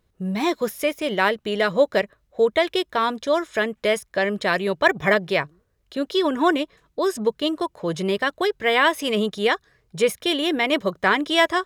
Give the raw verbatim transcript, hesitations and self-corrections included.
मैं गुस्से से लाल पीला होकर होटल के कामचोर फ्रंट डेस्क कर्मचारियों पर भड़क गया क्योंकि उन्होंने उस बुकिंग को खोजने का कोई प्रयास ही नहीं किया जिसके लिए मैंने भुगतान किया था।